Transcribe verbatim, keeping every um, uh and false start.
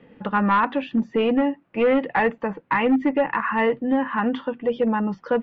dramatischen Szene gilt als das einzige erhaltene handschriftliche Manuskript